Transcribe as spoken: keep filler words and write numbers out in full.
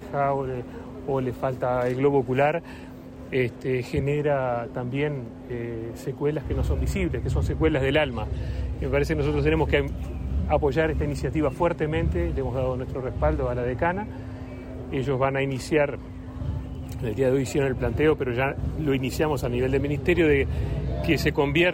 O le, o le falta el globo ocular, este, genera también eh, secuelas que no son visibles, que son secuelas del alma. Me parece que nosotros tenemos que apoyar esta iniciativa fuertemente. Le hemos dado nuestro respaldo a la decana. Ellos van a iniciar, el día de hoy hicieron el planteo, pero ya lo iniciamos a nivel del ministerio, de que se convierta